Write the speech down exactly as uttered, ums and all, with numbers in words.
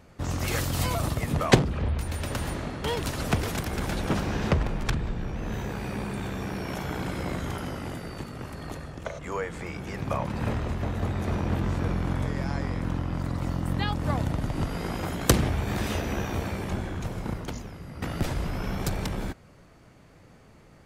Inbound. U A V inbound. Stealth drone.